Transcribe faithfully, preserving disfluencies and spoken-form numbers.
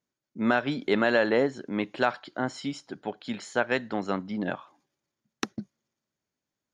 Mary est mal à l'aise mais Clark insiste pour qu'ils s'arrêtent dans un diner.